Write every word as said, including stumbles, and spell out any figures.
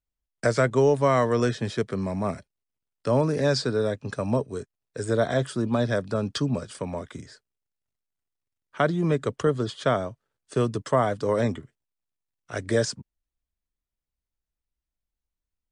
As I go over our relationship in my mind, the only answer that I can come up with is that I actually might have done too much for Marquise. How do you make a privileged child feel deprived or angry? I guess